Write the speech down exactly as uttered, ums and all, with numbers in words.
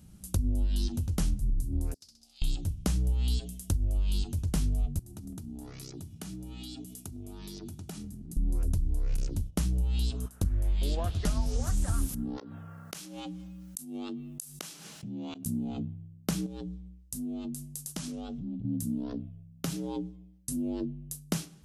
Waka waka.